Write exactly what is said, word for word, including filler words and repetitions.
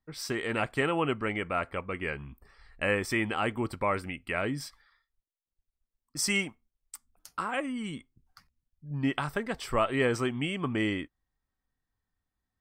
say, and I kind of want to bring it back up again, uh, saying I go to bars to meet guys. See, I, I think I try. Yeah, it's like me and my mate.